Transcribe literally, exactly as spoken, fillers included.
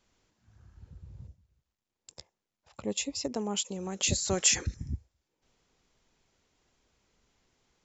включи все домашние матчи сочи